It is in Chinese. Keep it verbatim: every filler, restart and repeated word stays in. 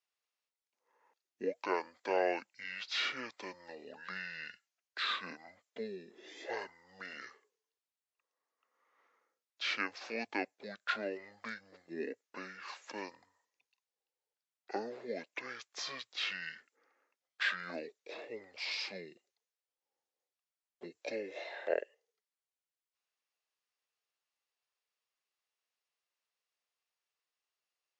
我感到一切的努力全部幻灭。前夫的不忠令我悲愤，而我对自己只有控诉，不够好。